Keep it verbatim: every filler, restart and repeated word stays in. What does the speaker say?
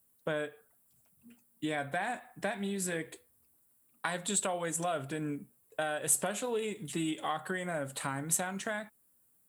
But yeah, that that music I've just always loved, and uh, especially the Ocarina of Time soundtrack.